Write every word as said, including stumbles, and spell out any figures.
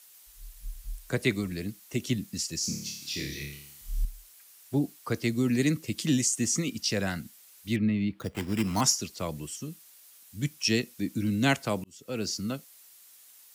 kategorilerin tekil listesini içerecek. Bu kategorilerin tekil listesini içeren bir nevi kategori master tablosu, bütçe ve ürünler tablosu arasında